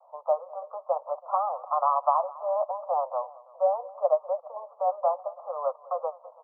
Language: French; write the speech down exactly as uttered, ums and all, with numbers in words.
Invention percent with time on all body care and candles. Then get a fifteen stem bunch of tulips for the